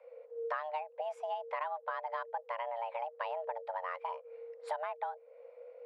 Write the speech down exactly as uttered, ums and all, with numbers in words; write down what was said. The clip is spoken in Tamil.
தாங்கள் பிசிஐ தரவு பாதுகாப்பு தரநிலைகளை பயன்படுத்துவதாக Zomato